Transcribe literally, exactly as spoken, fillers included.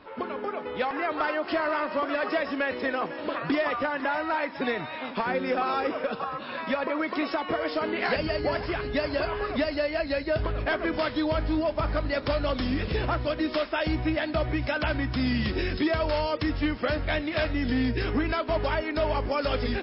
You remember you can't run from your judgment, you know. Beer candle lightning, highly high. You're the wicked shall perish on the earth. Yeah, yeah, yeah, yeah, yeah, yeah, yeah, yeah, yeah. Everybody want to overcome the economy, and so the society end up in calamity. Be a war between friends and the enemy. We never buy no apology.